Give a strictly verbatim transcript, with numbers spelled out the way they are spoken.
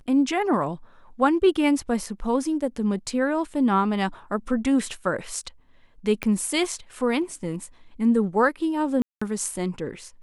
In general, one begins by supposing that the material phenomena are produced first. They consist, for instance, in the working of the nervous centers.